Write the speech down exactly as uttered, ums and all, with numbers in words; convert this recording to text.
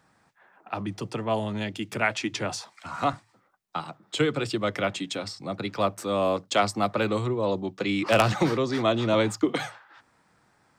aby to trvalo nejaký kratší čas. Aha. A čo je pre teba kratší čas? Napríklad čas na predohru alebo pri ranom rozjímaní na vecku?